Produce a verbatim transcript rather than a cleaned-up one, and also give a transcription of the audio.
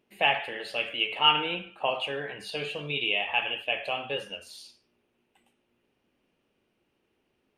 Factors like the economy, culture, and social media have an effect on business.